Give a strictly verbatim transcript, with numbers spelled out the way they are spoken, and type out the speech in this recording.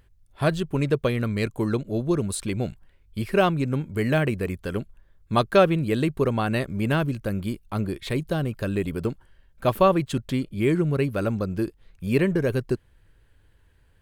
ஹஜ் புனிதப் பயணம் மேற்கொள்ளும் ஒவ்வொரு முஸ்லிமும் இஹ்ராம் என்னும் வெள்ளாடை தரித்தலும், மக்காவின் எல்லைப்புறமான மினாவில் தங்கி அங்கு ஷைத்தானை கல்லெறிவதும், கஃபாவைச் சுற்றி ஏழு முறை வலம் வந்து இரண்டு ரகத்து